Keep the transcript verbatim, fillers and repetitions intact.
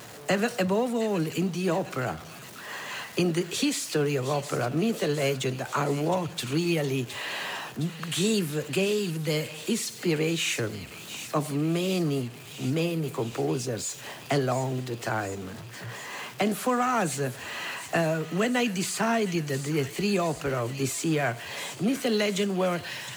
Above all, in the opera, in the history of opera, myth and legend are what really give, gave the inspiration of many, many composers along the time. And for us, uh, when I decided that the three opera of this year, myth and legend were